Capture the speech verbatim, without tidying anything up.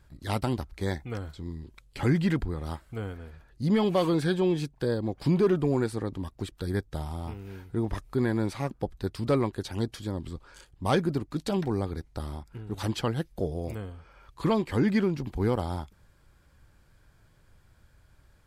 야당답게 네. 좀 결기를 보여라. 네, 네. 이명박은 세종시 때 뭐 군대를 동원해서라도 막고 싶다 이랬다. 음. 그리고 박근혜는 사학법 때 두 달 넘게 장애투쟁하면서 말 그대로 끝장 볼라 그랬다. 음. 그리고 관철했고 네. 그런 결기를 좀 보여라.